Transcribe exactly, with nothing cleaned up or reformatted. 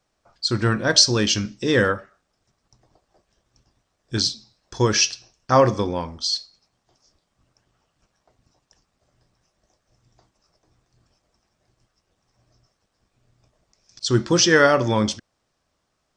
So during exhalation, air is pushed out of the lungs. So we push air out of the lungs